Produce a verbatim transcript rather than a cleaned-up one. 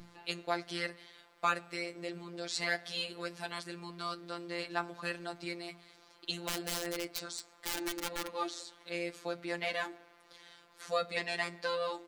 en cualquier parte del mundo, sea aquí o en zonas del mundo donde la mujer no tiene igualdad de derechos. Carmen de Burgos eh, fue pionera, fue pionera en todo.